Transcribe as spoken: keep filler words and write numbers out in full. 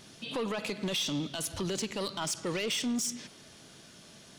equal recognition as political aspirations